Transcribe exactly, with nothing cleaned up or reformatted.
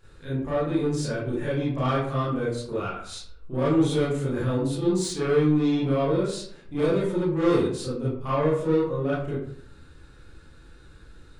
and partly inset with heavy biconvex glass, one reserved for the helmsman steering the Nautilus, the other for the brilliance of the powerful electric